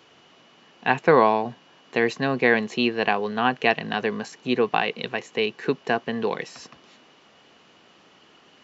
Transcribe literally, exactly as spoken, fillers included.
After all, there is no guarantee that I will not get another mosquito bite if I stay cooped up indoors.